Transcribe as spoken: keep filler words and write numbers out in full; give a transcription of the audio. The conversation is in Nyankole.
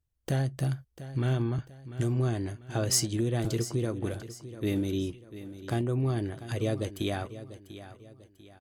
Taata, maama n'omwana abasigirwe erangi erikwiragura bemereire kandi omwana ari hagati yaabo.